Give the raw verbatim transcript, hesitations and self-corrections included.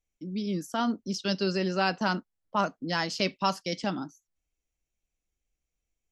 bir insan İsmet Özel'i zaten pa- yani şey pas geçemez.